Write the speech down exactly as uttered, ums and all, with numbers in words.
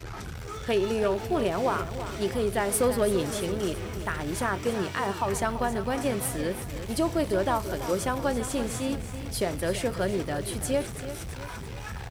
可以利用互联网，你可以在搜索引擎里打一下跟你爱好相关的关键词，你就会得到很多相关的信息，选择适合你的去接触。